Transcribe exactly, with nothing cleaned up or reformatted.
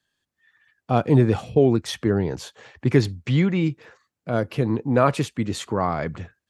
uh, into the whole experience, because beauty uh, can not just be described